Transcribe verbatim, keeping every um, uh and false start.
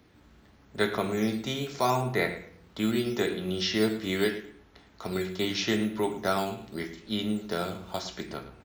The community found that during the initial period, communication broke down within the hospital.